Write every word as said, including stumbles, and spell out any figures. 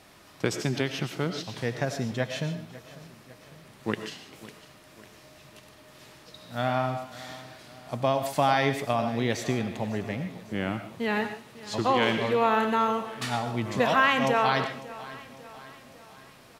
Test injection first. Okay, test injection. Wait. Uh, about five, um, we are still in the pulmonary vein. Yeah. Yeah. So oh, you are now, now we drop. behind. No, I,